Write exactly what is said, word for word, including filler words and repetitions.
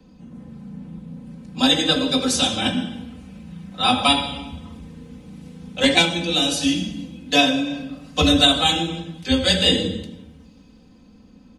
Mari kita buka bersama rapat rekapitulasi dan penetapan D P T